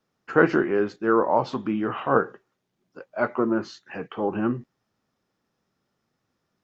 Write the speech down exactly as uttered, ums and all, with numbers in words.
treasure is, there will also be your heart, the alchemist had told him.